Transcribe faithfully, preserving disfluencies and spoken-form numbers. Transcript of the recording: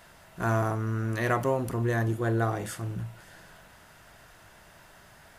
Um, era proprio un problema di quell'iPhone.